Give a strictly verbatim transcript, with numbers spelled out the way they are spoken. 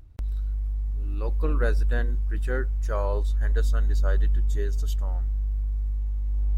Local resident Richard Charles Henderson decided to chase the storm.